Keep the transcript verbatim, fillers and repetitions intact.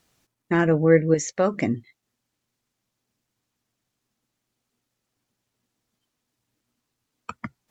Not a word was spoken.